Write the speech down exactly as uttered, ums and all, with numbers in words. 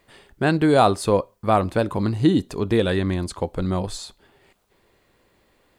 Men du är alltså varmt välkommen hit och dela gemenskapen med oss.